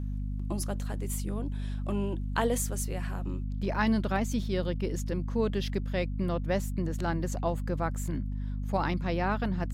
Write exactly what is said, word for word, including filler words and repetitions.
unserer Tradition und alles, was wir haben. Die einunddreißigjährige ist im kurdisch geprägten Nordwesten des Landes aufgewachsen. Vor ein paar Jahren hat